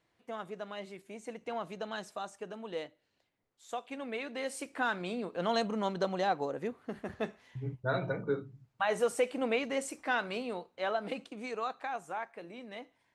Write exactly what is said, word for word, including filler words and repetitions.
tem uma vida mais difícil, ele tem uma vida mais fácil que a da mulher. Só que no meio desse caminho, eu não lembro o nome da mulher agora, viu? Não, tranquilo. Mas eu sei que no meio desse caminho, ela meio que virou a casaca ali, né?